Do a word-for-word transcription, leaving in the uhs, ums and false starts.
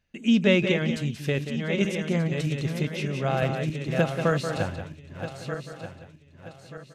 The eBay Guaranteed Fit, it's guaranteed to fit your ride the first time.